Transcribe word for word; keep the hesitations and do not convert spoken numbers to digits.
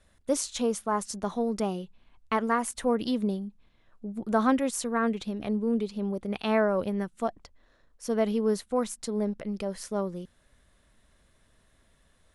This chase lasted the whole day. At last, toward evening, the hunters surrounded him and wounded him with an arrow in the foot, so that he was forced to limp and go slowly.